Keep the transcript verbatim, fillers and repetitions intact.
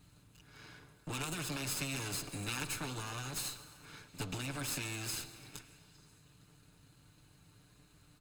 What others may see as natural laws, the believer sees